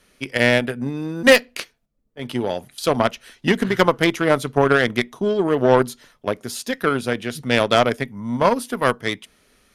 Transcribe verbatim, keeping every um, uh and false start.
and Nick. Thank you all so much. You can become a Patreon supporter and get cool rewards like the stickers I just mailed out. I think most of our patrons